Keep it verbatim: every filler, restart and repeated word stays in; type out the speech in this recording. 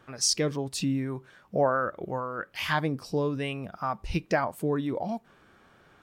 on a schedule to you, or or having clothing uh, picked out for you. All